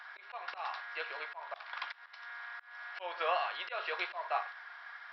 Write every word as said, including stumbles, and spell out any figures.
放大，一定要学会放大，否则啊，一定要学会放大。